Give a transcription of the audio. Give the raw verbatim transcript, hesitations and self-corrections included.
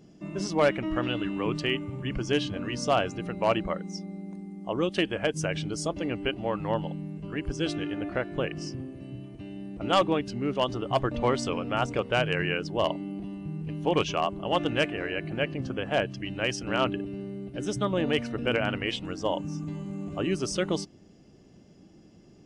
This is where I can permanently rotate, reposition, and resize different body parts. I'll rotate the head section to something a bit more normal, and reposition it in the correct place. I'm now going to move on to the upper torso and mask out that area as well. In Photoshop, I want the neck area connecting to the head to be nice and rounded, as this normally makes for better animation results. I'll use the circle